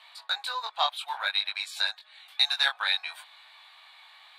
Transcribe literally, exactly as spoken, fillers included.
until the pups were ready to be sent into their brand new